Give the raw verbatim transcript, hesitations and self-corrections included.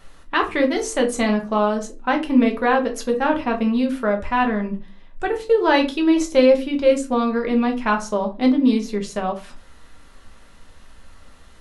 "After this," said Santa Claus, "I can make rabbits without having you for a pattern, but if you like, you may stay a few days longer in my castle and amuse yourself."